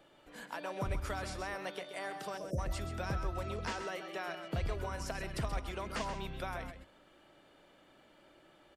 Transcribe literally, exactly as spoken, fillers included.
I don't wanna crash land like an airplane. Want you back, but when you act like that, like a one-sided talk, you don't call me back.